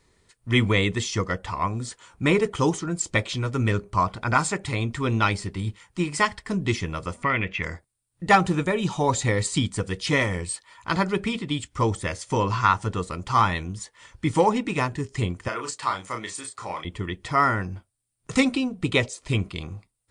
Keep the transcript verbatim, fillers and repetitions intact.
Re weighed the sugar tongs, made a closer inspection of the milk pot, and ascertained to a nicety the exact condition of the furniture, down to the very horsehair seats of the chairs, and had repeated each process full half a dozen times, before he began to think that it was time for Missis Corney to return. Thinking begets thinking.